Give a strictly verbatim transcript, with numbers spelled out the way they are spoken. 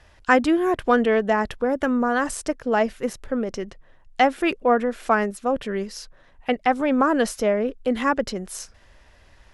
I do not wonder that where the monastic life is permitted, every order finds votaries, and every monastery inhabitants.